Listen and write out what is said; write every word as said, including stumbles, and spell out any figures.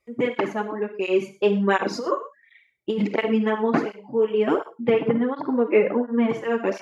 empezamos lo que es en marzo y terminamos en julio. De ahí tenemos como que un mes de vacaciones.